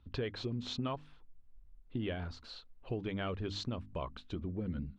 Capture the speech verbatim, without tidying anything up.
"Take some snuff?" he asks, holding out his snuff-box to the women.